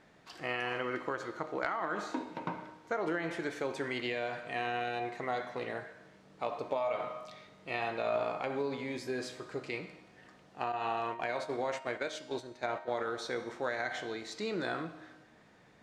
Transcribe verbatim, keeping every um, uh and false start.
And over the course of a couple hours, that'll drain through the filter media and come out cleaner out the bottom. And uh, I will use this for cooking. Um, I also wash my vegetables in tap water, so before I actually steam them,